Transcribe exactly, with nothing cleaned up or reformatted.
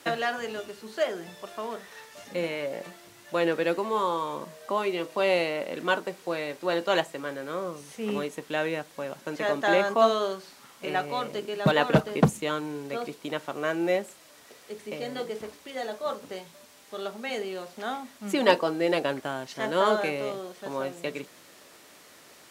Hablar de lo que sucede, por favor. Eh, bueno, pero ¿cómo, cómo vino? Fue, el martes fue, bueno, toda la semana, ¿no? Sí. Como dice Flavia, fue bastante ya complejo. Todos en la corte, que la con corte, la proscripción de Cristina Fernández. Exigiendo eh, que se expida la corte por los medios, ¿no? Sí, una condena cantada ya, ya ¿no? Que, todo, ya como decía Cristina.